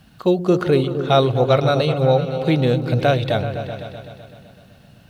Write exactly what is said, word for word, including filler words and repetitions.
खौ गोख्रै हाल हगारनानै न'आव फैनो खोन्थाहैथां।